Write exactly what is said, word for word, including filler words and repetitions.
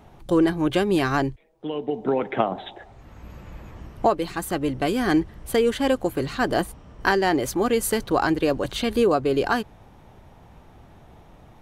يحقونه جميعا. وبحسب البيان سيشارك في الحدث ألانيس موريسيت وأندريا بوتشيلي وبيلي آي